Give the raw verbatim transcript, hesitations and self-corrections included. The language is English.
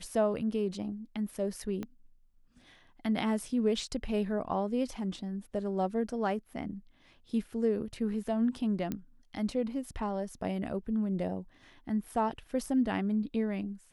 so engaging and so sweet. And as he wished to pay her all the attentions that a lover delights in, he flew to his own kingdom, entered his palace by an open window, and sought for some diamond earrings.